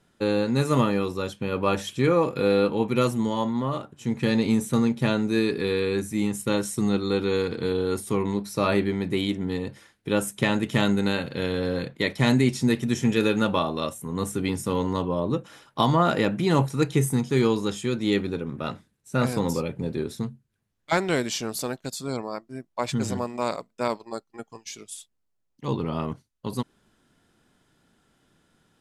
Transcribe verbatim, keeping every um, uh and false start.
Ee, ne zaman yozlaşmaya başlıyor? Ee, o biraz muamma. Çünkü hani insanın kendi e, zihinsel sınırları, e, sorumluluk sahibi mi değil mi? Biraz kendi kendine, e, ya kendi içindeki düşüncelerine bağlı aslında. Nasıl bir insan olduğuna bağlı. Ama ya bir noktada kesinlikle yozlaşıyor diyebilirim ben. Sen son Evet. olarak ne diyorsun? Ben de öyle düşünüyorum. Sana katılıyorum abi. Hı Başka hı. zamanda bir daha bunun hakkında konuşuruz. Olur abi. O zaman